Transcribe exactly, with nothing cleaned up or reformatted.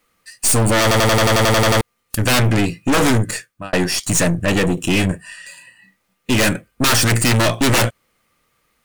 Szóval Wembley, jövünk május tizennegyedikén. Igen, második téma,